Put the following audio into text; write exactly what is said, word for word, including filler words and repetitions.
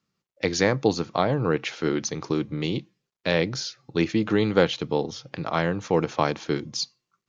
Examples of iron-rich foods include meat, eggs, leafy green vegetables, and iron-fortified foods.